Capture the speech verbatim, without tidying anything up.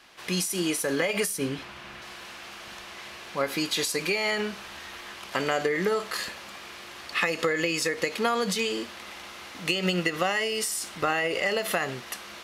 P C is a legacy. More features again. Another look. Hyper laser technology. Gaming device by Elephant.